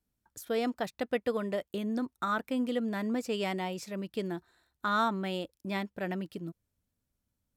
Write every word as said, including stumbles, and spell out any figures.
സ്വയം കഷ്ടപ്പെട്ടുകൊണ്ട് എന്നും ആർക്കെങ്കിലും നന്മ ചെയ്യാനായി ശ്രമിക്കുന്ന ആ അമ്മയെ ഞാൻ പ്രണമിക്കുന്നു.